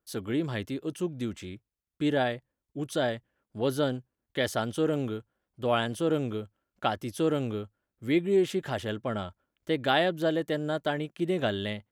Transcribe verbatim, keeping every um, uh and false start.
सगळी म्हायती अचूक दिवची, पिराय, उंचाय, वजन, केंसांचो रंग, दोळ्यांचो रंग, कातीचो रंग, वेगळीं अशीं खाशेलपणां, ते गायब जाले तेन्ना तांणी कितें घाल्लें